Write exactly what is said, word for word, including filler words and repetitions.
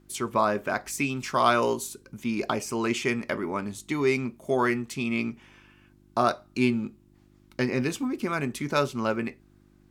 survive vaccine trials, the isolation everyone is doing, quarantining. Uh, in and, and this movie came out in two thousand eleven.